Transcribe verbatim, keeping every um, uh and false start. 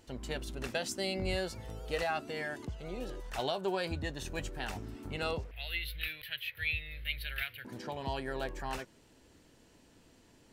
Some tips, but the best thing is get out there and use it. I love the way he did the switch panel. You know, all these new touchscreen things that are out there controlling all your electronic.